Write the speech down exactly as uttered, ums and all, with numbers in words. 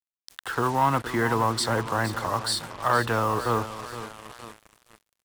Kirwan appeared alongside Brian Cox, Ardell, oh,